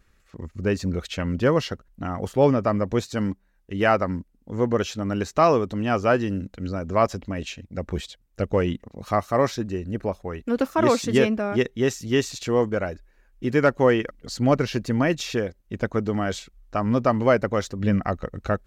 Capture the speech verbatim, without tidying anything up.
в дейтингах, чем девушек. Условно, там, допустим, я там выборочно налистал, и вот у меня за день, там, не знаю, двадцать матчей, допустим. Такой х- хороший день, неплохой. Ну, это хороший есть, день, е- да. Е- есть, есть из чего выбирать. И ты такой смотришь эти матчи, и такой думаешь, там, ну, там бывает такое, что, блин, а как,